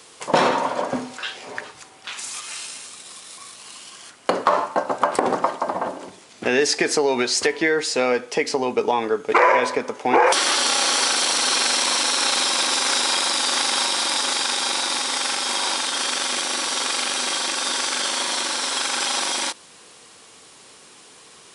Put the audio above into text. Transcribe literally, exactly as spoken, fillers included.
Now this gets a little bit stickier, so it takes a little bit longer, but you guys get the point.